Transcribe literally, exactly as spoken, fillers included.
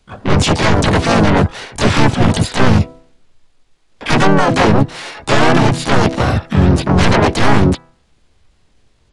Once you come to the final, they're halfway to three. Having moved in, Diana had stayed there and never returned.